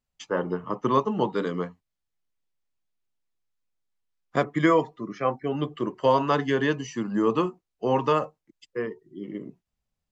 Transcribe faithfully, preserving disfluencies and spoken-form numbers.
işlerdi. Hatırladın mı o dönemi? Ha, playoff turu, şampiyonluk turu, puanlar yarıya düşürülüyordu. Orada işte e,